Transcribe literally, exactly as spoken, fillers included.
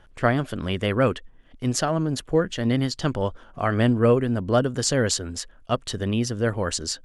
Triumphantly they wrote, "In Solomon's porch and in his temple our men rode in the blood of the Saracens, up to the knees of their horses."